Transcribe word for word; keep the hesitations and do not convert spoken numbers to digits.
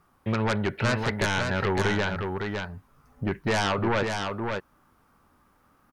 มันวันหยุดราชการนะรู้หรือยังรู้หรือยังหยุดยาวด้วยยาวด้วย